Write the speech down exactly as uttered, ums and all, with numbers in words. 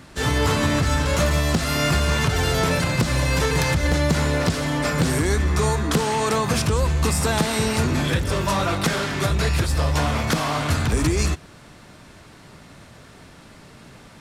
Hygg och går över stuck och sten. Lätt att vara kund men det kostar vara kvar.